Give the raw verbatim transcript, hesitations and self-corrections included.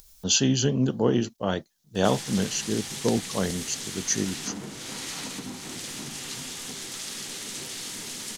On seizing the boy's bag, the alchemist gave the gold coins to the chief.